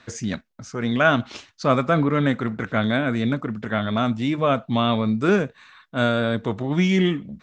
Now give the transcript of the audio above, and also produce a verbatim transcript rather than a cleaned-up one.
அவசியம். சரிங்களா? ஸோ அதத்தான் குருவனை குறிப்பிட்டிருக்காங்க. அது என்ன குறிப்பிட்டிருக்காங்கன்னா, ஜீவாத்மா வந்து அ இப்போ புவியில்